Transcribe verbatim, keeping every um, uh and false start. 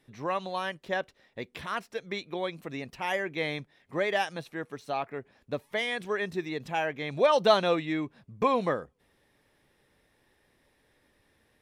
Drumline kept a constant beat going for the entire game. Great atmosphere for soccer. The fans were into the entire game. Well done, O U. Boomer.